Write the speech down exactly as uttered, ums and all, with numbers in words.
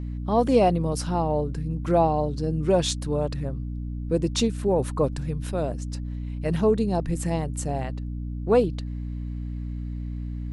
All the animals howled and growled and rushed toward him, but the chief wolf got to him first, and holding up his hand said, "Wait!"